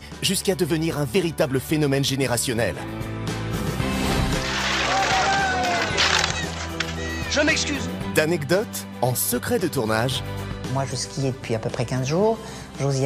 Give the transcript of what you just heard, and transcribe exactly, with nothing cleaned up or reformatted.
jusqu'à devenir un véritable phénomène générationnel. Je m'excuse. D'anecdotes en secret de tournage. Moi, je skiais depuis à peu près quinze jours.